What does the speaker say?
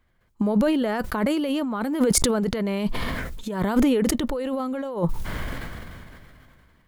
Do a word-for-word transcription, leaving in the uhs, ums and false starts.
மொபைல கடையிலேயே மறந்து வச்சுட்டு வந்துட்டனே, யாராவது எடுத்துட்டு போயிருவாங்களோ?